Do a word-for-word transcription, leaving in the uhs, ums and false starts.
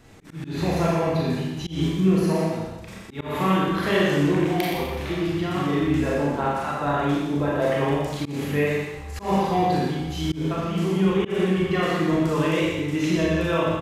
plus de cent cinquante victimes innocentes. Et enfin, le treize novembre deux mille quinze, il y a eu des attentats à Paris, au Bataclan, qui ont fait cent trente victimes. Il vaut mieux rire de deux mille quinze que d'en pleurer. Les dessinateurs